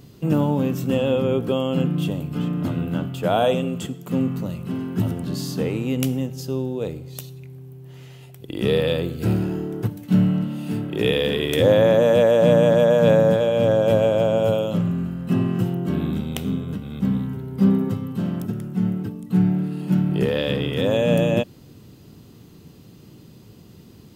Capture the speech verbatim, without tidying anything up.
No, it's never gonna change. I'm not trying to complain, I'm just saying it's a waste. Yeah, yeah, yeah, yeah. Mm-hmm. Yeah, yeah.